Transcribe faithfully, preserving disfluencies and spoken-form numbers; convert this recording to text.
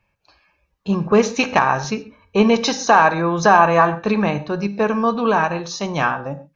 In questi casi è necessario usare altri metodi per modulare il segnale.